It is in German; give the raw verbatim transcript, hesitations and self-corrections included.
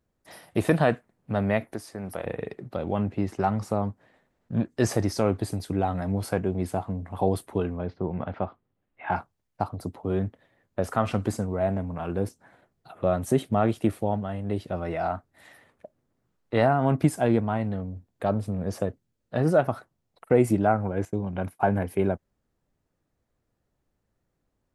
Ich finde halt, man merkt ein bisschen bei, bei One Piece langsam, ist halt die Story ein bisschen zu lang. Er muss halt irgendwie Sachen rauspullen, weißt du, um einfach, ja, Sachen zu pullen. Weil es kam schon ein bisschen random und alles. Aber an sich mag ich die Form eigentlich, aber ja. Ja, One Piece allgemein im Ganzen ist halt, es ist einfach crazy lang, weißt du, und dann fallen halt Fehler.